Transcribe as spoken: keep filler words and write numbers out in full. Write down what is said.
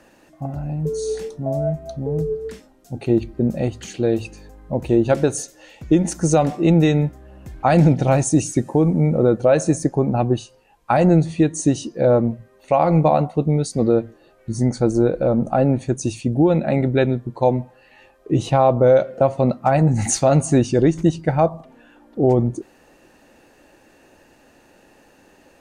eins, null, null. Okay, ich bin echt schlecht. Okay, ich habe jetzt insgesamt in den einunddreißig Sekunden oder dreißig Sekunden habe ich einundvierzig ähm, Fragen beantworten müssen oder beziehungsweise ähm, einundvierzig Figuren eingeblendet bekommen. Ich habe davon einundzwanzig richtig gehabt und